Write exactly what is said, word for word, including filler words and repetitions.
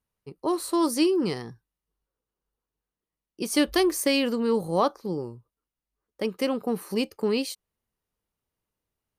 Ou sozinha. E se eu tenho que sair do meu rótulo? Tenho que ter um conflito com isto?